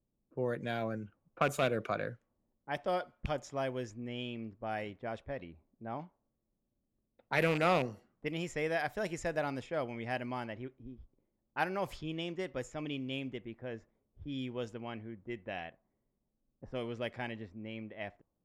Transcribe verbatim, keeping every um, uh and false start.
for it now. And Pudslide or putter? I thought Pudslide was named by Josh Petty. No? I don't know. Didn't he say that? I feel like he said that on the show when we had him on. That he, he I don't know if he named it, but somebody named it because he was the one who did that. So it was like kind of just named after.